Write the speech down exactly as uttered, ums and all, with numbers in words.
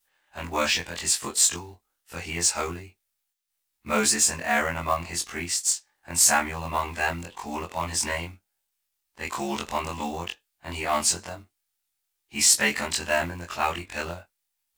and worship at his footstool, for he is holy. Moses and Aaron among his priests, and Samuel among them that call upon his name. They called upon the Lord, and he answered them. He spake unto them in the cloudy pillar.